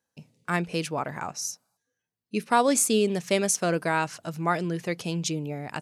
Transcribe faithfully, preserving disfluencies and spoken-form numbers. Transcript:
I'm Paige Waterhouse. You've probably seen the famous photograph of Martin Luther King Junior at